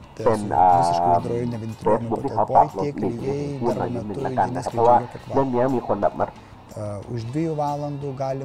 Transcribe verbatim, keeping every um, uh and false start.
เป็นเฟซบุ๊กที่เขาปรับลดลิงก์พูดหน่อยนิดนึงละกันนะครับเพราะว่าเรื่องนี้มีคนแบบมา